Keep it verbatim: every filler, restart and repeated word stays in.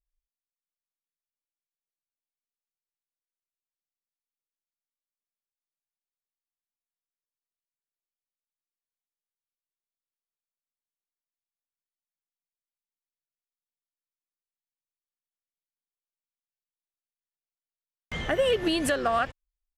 I think it means a lot.